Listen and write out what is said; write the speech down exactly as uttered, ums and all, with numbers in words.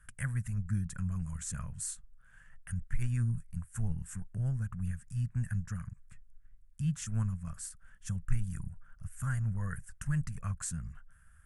everything good among ourselves, and pay you in full for all that we have eaten and drunk. Each one of us shall pay you a fine worth twenty oxen,